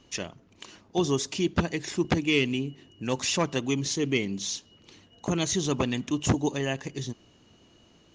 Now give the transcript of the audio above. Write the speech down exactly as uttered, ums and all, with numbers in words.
uzosikhipha ekuhluphekeni nokushoda kwemisebenzi khona sizoba nentuthuko eyakha